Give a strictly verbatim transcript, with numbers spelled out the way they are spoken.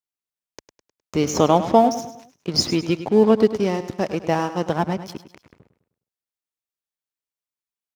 Dès son enfance, il suit des cours de théâtre et d'art dramatique.